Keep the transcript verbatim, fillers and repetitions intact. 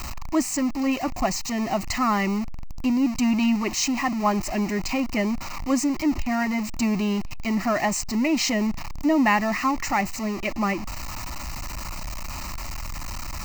was simply a question of time. Any duty which she had once undertaken was an imperative duty in her estimation, no matter how trifling it might be.